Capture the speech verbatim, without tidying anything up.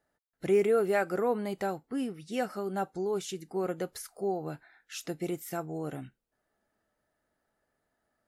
При реве огромной толпы въехал на площадь города Пскова, что перед собором.